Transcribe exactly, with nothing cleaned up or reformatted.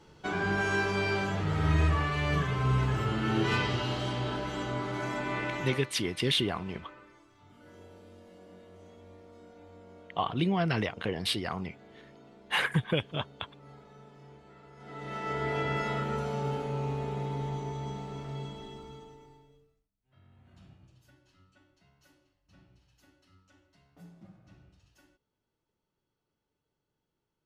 那个姐姐是养女吗？啊，另外那两个人是养女。